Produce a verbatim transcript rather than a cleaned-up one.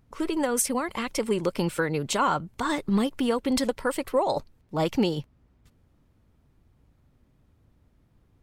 including those who aren't actively looking for a new job but might be open to the perfect role, like me.